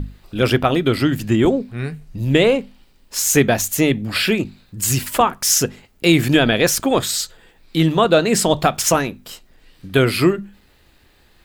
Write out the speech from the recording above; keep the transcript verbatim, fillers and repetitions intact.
Là, j'ai parlé de jeux vidéo, mm. mais Sébastien Boucher, dit Fox, est venu à ma rescousse. Il m'a donné son top cinq de jeux